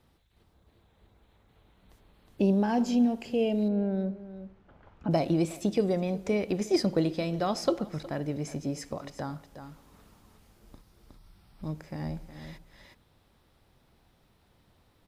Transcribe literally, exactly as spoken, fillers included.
Immagino che, mm, vabbè, i vestiti ovviamente, i vestiti sono quelli che hai indosso o puoi portare dei vestiti di scorta? Ok.